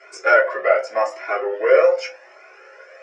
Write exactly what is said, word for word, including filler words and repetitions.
Acrobats must have a Welsh